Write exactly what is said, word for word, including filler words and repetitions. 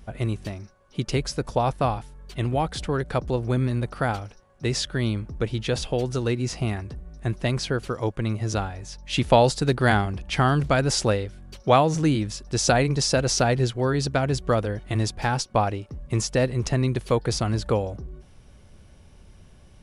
about anything. He takes the cloth off and walks toward a couple of women in the crowd. They scream, but he just holds a lady's hand and thanks her for opening his eyes. She falls to the ground, charmed by the slave. Wiles leaves, deciding to set aside his worries about his brother and his past body, instead intending to focus on his goal.